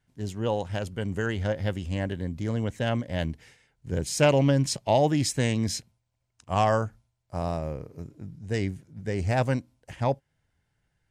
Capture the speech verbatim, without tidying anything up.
Israel has been very heavy-handed in dealing with them, and the settlements, all these things are uh, they they haven't helped